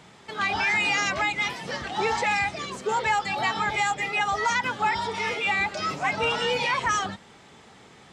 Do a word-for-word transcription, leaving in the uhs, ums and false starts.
Liberia, right next to the future school building that we're building. We have a lot of work to do here, and we need your help.